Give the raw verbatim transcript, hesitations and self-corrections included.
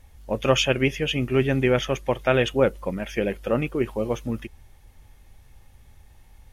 Otros servicios incluyen diversos portales web, comercio electrónico y juegos multijugador.